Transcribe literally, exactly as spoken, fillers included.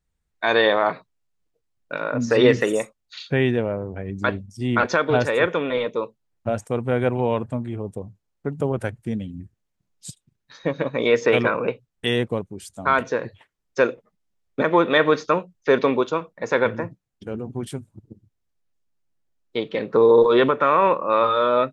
अरे वाह। अ, सही है, जी सही है। सही जवाब है भाई जी अ- जी। अच्छा पूछा खास तो, यार तुमने ये तो। खास तौर पे अगर वो औरतों की हो तो फिर तो वो थकती नहीं है। ये सही चलो कहा भाई। एक और पूछता हूँ, हाँ ठीक चल। है। चल, मैं पूछ मैं पूछता हूँ फिर तुम पूछो, ऐसा करते चलो हैं। चलो पूछो। ठीक है, तो ये बताओ,